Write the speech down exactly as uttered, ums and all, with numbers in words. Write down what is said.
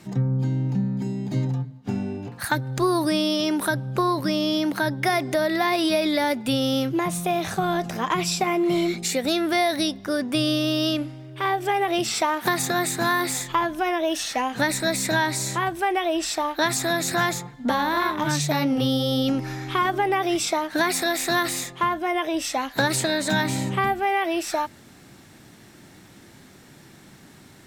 חג פורים, חג פורים, חג גדול לילדים. מסכות, רעשנים, שירים וריקודים. הבה נרישה, רש רש רש, הבה נרישה, רש רש רש, הבה נרישה, רש רש רש, ברעשנים. הבה נרישה, רש רש רש, הבה נרישה, רש רש רש, הבה נרישה.